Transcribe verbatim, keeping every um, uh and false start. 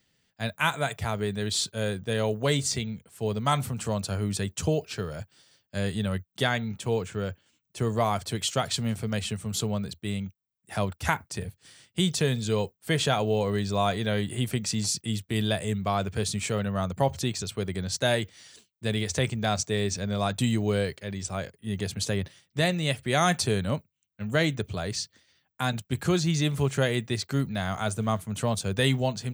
And at that cabin, there is uh, they are waiting for the man from Toronto, who's a torturer, uh, you know, a gang torturer, to arrive to extract some information from someone that's being held captive. He turns up, fish out of water. He's like, you know, he thinks he's he's being let in by the person who's showing him around the property because that's where they're going to stay. Then he gets taken downstairs and they're like, do your work. And he's like, he gets mistaken. Then the F B I turn up and raid the place. And because he's infiltrated this group now as the man from Toronto, they want him